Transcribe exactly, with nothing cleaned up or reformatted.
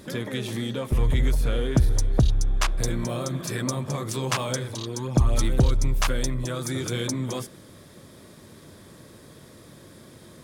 Täglich wieder flockiges Haze. Immer im Themenpark so high. Die wollten Fame, ja sie reden was.